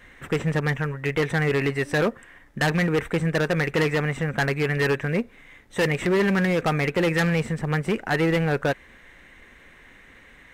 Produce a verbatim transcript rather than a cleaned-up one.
Verification సంబంధించిన details అనేవి release చేస్తారు. డాక్యుమెంట్ వెరిఫికేషన్ తర్వాత మెడికల్ ఎగ్జామినేషన్ కండక్ట్ చేయడం జరుగుతుంది. సో నెక్స్ట్ వీడియోలో మనం ఈ యొక్క మెడికల్ ఎగ్జామినేషన్ సంబంధించి అదేవిధంగా